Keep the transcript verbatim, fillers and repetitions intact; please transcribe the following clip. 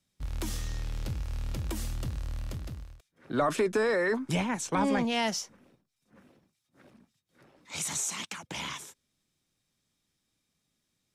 Lovely day. Yes, lovely. Mm, yes. He's a psychopath.